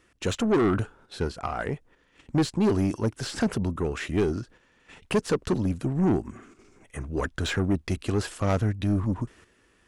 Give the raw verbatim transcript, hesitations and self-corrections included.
"Just a word," says I. Miss Neelie, like the sensible girl she is, gets up to leave the room. And what does her ridiculous father do?